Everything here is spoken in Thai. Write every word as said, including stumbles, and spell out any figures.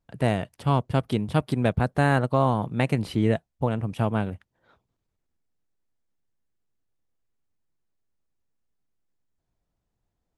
แต่ชอบชอบกินชอบกินแบบพาสต้าแล้วก็แมคแอนชีสอะพวกนั้นผมชอบมากเลย